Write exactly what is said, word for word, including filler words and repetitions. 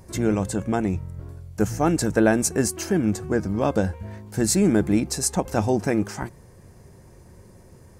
to a lot of money. The front of the lens is trimmed with rubber, presumably to stop the whole thing cracking.